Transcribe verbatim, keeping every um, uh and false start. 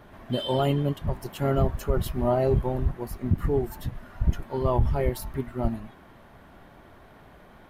The alignment of the turnout towards Marylebone was improved to allow higher speed running.